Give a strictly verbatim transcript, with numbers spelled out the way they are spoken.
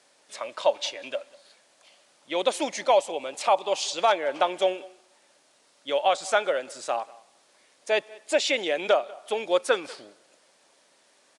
常靠前的。有的数据告诉我们，差不多十万个人当中，有二十三个人自杀。在这些年的中国政府